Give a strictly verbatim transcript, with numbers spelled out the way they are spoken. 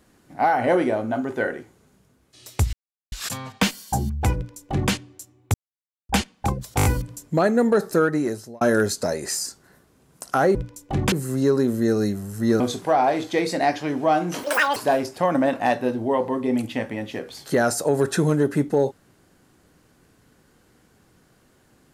All right, here we go, number thirty. My number thirty is Liar's Dice. I really, really, really... No surprise, Jason actually runs Liar's Dice tournament at the World Board Gaming Championships. Yes, over two hundred people.